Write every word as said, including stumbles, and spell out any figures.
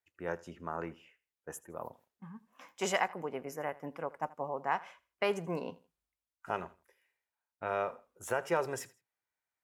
piatich malých festivalov. Uh-huh. Čiže ako bude vyzerať tento rok tá Pohoda? päť dní. Áno. Uh, zatiaľ sme si